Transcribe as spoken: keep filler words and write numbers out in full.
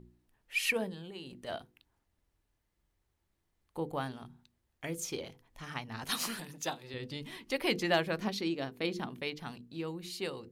顺利的过关了，而且他还拿到了奖学金，就可以知道说他是一个非常非常优秀